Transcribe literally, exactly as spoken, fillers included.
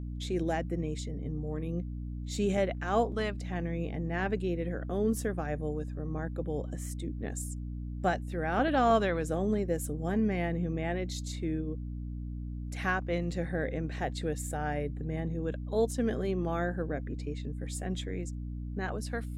She led the nation in mourning. She had outlived Henry and navigated her own survival with remarkable astuteness. But throughout it all, there was only this one man who managed to tap into her impetuous side, the man who would ultimately mar her reputation for centuries, and that was her